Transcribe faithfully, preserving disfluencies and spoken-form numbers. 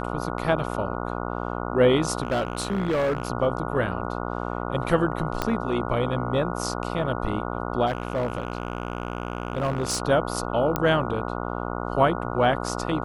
was a catafalque, raised about two yards above the ground, and covered completely by an immense canopy of black velvet, and on the steps all round it white wax tapers